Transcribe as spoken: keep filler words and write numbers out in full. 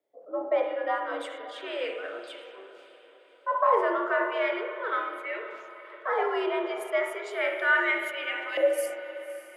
no período da noite contigo. Eu, tipo, rapaz, eu nunca vi ele não, viu? Aí o William disse desse jeito, ó, minha filha, pois